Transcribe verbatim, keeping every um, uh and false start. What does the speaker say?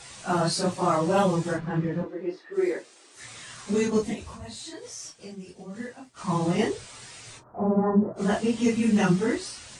uh, so far, well over one hundred over his career. We will take questions in the order of call-in. And let me give you numbers